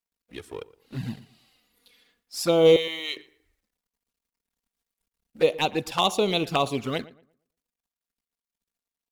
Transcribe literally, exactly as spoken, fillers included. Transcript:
your foot. Mm-hmm. So the, at the tarsal metatarsal joint,